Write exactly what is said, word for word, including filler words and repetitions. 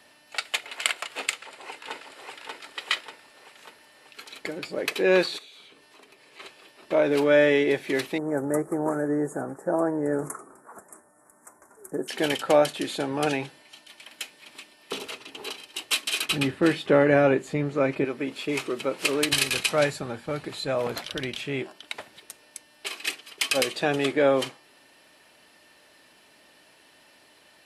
Goes like this. By the way, if you're thinking of making one of these, I'm telling you, it's going to cost you some money. When you first start out, it seems like it'll be cheaper, but believe me, the price on the Focus Cell is pretty cheap. By the time you go